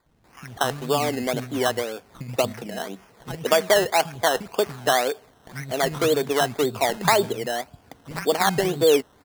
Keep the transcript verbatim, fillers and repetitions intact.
uh, run and then a few other subcommands. If I say sh quick start, and I create a directory called pydata, what happens is